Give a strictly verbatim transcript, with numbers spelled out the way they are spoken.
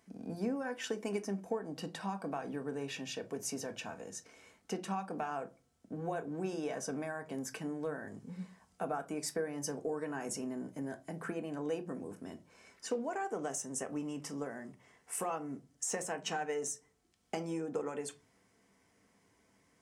you actually think it's important to talk about your relationship with Cesar Chavez, to talk about what we as Americans can learn mm-hmm. about the experience of organizing and, and, and creating a labor movement. So what are the lessons that we need to learn from Cesar Chavez and you, Dolores?